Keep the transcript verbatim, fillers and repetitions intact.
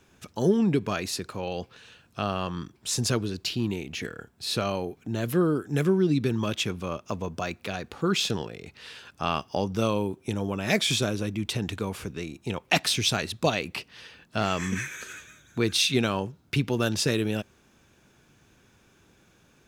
owned a bicycle um, since I was a teenager. So never, never really been much of a, of a bike guy personally. Uh, although, you know, when I exercise, I do tend to go for the, you know, exercise bike, um, which, you know, people then say to me like,